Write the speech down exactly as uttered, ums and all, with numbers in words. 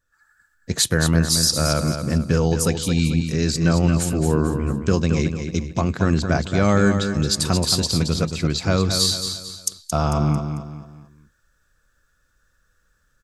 experiments um, and builds. Like he is known for you know, building a, a bunker in his backyard, in this tunnel system that goes up through his house. Um,